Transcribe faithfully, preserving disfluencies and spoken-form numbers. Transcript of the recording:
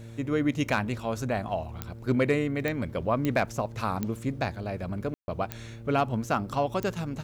ที่ด้วยวิธีการที่เขาแสดงออกครับคือไม่ได้ไม่ได้เหมือนกับว่ามีแบบสอบถามดูฟีดแบ็กอะไรแต่มันก็แบบว่าเวลาผมสั่งเขาก็จะทำ